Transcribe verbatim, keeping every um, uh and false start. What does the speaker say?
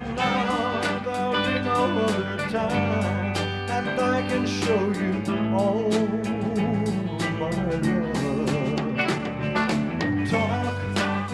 Now there'll be no other time that I can show you all my love.